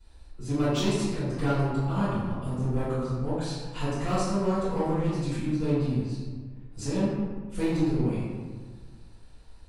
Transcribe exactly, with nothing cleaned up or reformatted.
The majestic and gallant animal on the back of the box had cast a light over his diffused ideas, then faded away.